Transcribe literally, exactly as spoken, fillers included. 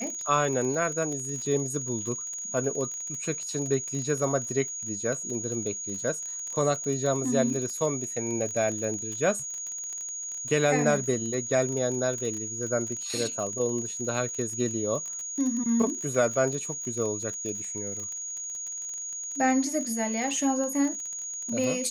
Aynen, nereden izleyeceğimizi bulduk. Hani o uçak için bekleyeceğiz ama direkt gideceğiz. İndirim bekleyeceğiz. Konaklayacağımız Hı hı. yerleri son bir seninle değerlendireceğiz. Gelenler Evet. belli, gelmeyenler belli. Vizeden bir kişi ret aldı. Onun dışında herkes geliyor. Hı hı. Çok güzel. Bence çok güzel olacak diye düşünüyorum. Bence de güzel ya. Şu an zaten Aha. bir